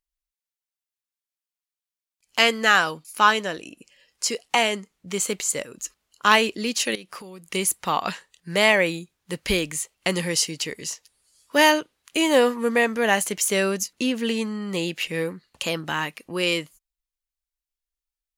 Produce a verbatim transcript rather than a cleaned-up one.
And now, finally, to end this episode, I literally called this part Mary, the Pigs, and Her Suitors. Well, you know, remember last episode, Evelyn Napier came back with